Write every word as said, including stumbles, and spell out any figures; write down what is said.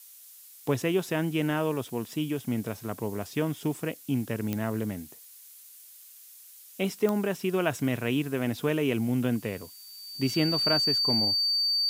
pues ellos se han llenado los bolsillos mientras la población sufre interminablemente. Este hombre ha sido el hazmerreír de Venezuela y el mundo entero, diciendo frases como